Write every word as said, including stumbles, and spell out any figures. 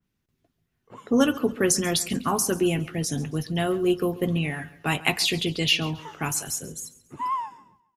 Political prisoners can also be imprisoned with no legal veneer by extrajudicial processes.